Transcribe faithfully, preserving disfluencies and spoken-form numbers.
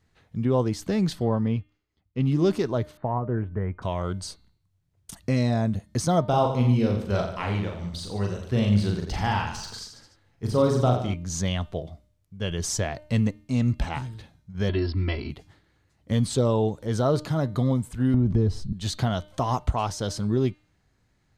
and do all these things for me. And you look at like Father's Day cards, and it's not about any of the items or the things or the tasks. It's always about the example that is set and the impact that is made. And so as I was kind of going through this just kind of thought process and really